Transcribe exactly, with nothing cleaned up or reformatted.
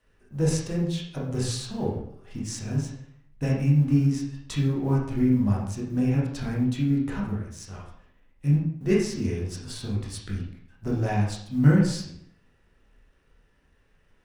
The stench of the soul, he says, that in these two or three months it may have time to recover itself. And this is, so to speak, the last mercy.